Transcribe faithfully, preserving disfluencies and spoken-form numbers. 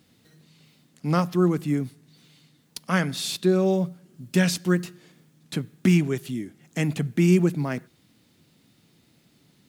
I'm not through with you. I am still desperate to be with you and to be with my